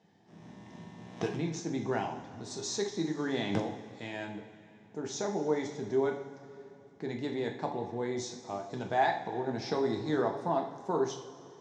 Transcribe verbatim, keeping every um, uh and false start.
that needs to be ground. This is a sixty degree angle, and there's several ways to do it. I'm going to give you a couple of ways uh, in the back, but we're going to show you here up front. First,